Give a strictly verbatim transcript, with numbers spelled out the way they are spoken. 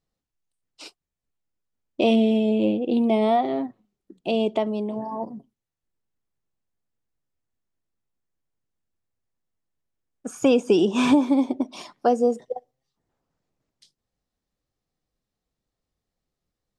Eh, y nada, eh, también hubo, sí, sí, pues es